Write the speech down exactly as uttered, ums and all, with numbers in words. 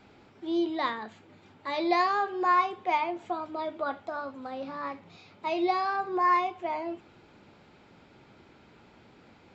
We laugh. I love my parents from my bottom of my heart. I love my parents.